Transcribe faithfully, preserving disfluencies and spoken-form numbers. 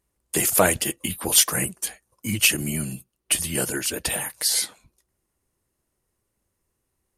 They fight at equal strength, each immune to the other's attacks.